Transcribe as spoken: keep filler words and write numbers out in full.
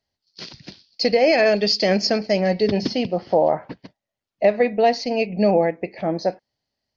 Today I understand something I didn't see before. Every blessing ignored becomes a